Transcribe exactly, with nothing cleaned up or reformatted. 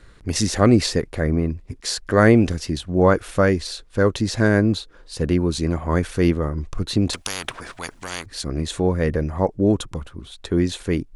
Missus Honeysett came in, exclaimed at his white face, felt his hands, said he was in a high fever, and put him to bed with wet rags on his forehead and hot water bottles to his feet.